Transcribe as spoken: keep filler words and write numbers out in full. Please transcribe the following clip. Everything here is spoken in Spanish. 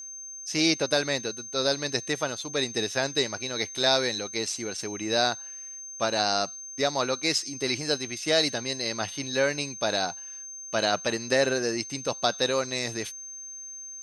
Sí, totalmente, to- totalmente, Estefano, súper interesante. Imagino que es clave en lo que es ciberseguridad para, digamos, lo que es inteligencia artificial y también eh, machine learning para, para aprender de distintos patrones de